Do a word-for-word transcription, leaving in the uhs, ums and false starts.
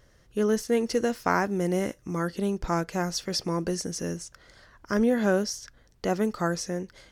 You're listening to the five minute Marketing Podcast for Small Businesses. I'm your host, Devin Carson,